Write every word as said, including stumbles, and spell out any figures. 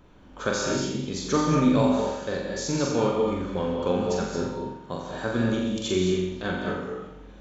Cressy is dropping me off at Singapore Yu Huang Gong Temple of Heavenly Jade Emperor.